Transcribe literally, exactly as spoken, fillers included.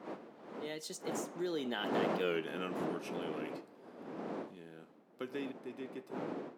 Yeah, it's just, it's really not that good. And unfortunately, like, yeah. But they, they did get to